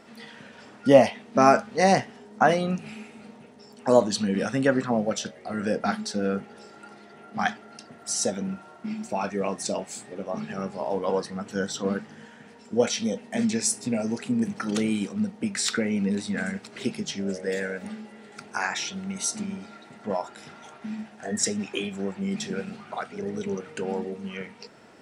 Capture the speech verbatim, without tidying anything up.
yeah, but yeah, I mean, I love this movie. I think every time I watch it, I revert back to my seven, five-year-old self, whatever, however old I was when I first saw it, watching it and just, you know, looking with glee on the big screen as, you know, Pikachu was there and Ash and Misty, Brock, and seeing the evil of Mewtwo and like the little adorable Mew.